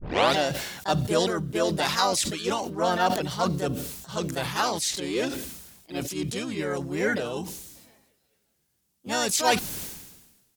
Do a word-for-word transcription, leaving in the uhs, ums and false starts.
Run a, a builder build the house, but you don't run up and hug the hug the house, do you? And if you do, you're a weirdo. You know, it's like